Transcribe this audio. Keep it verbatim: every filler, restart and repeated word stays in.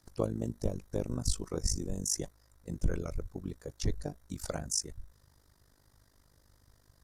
Actualmente alterna su residencia entre la República Checa y Francia.